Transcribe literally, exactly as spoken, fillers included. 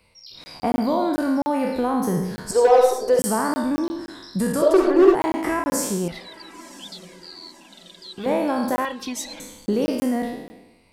En wondermooie planten, zoals de zwanenbloem, de dotterbloem en de krabbescheer. Wij lantaarntjes leefden er